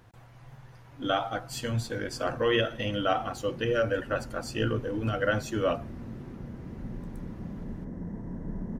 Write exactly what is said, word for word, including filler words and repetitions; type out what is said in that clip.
La acción se desarrolla en la azotea del rascacielos de una gran ciudad.